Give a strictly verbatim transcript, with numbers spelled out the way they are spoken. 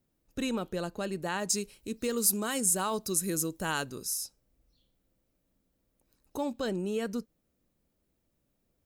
Prima pela qualidade e pelos mais altos resultados. Companhia do